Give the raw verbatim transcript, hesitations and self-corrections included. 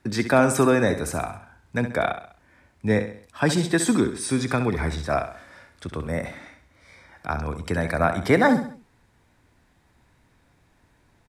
時間揃えないとさ、なんかね、配信してすぐ数時間後に配信したらちょっとね、あのいけないかないけない